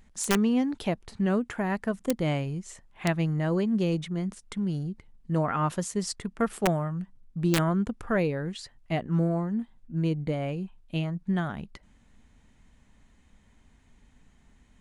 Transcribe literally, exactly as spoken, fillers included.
Simeon kept no track of the days, having no engagements to meet, nor offices to perform, beyond the prayers at morn, midday, and night.